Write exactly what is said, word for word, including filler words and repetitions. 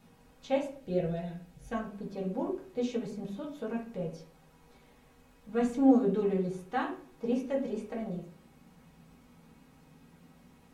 Часть первая. Санкт-Петербург, тысяча восемьсот сорок пять. Восьмую долю листа, триста три страницы.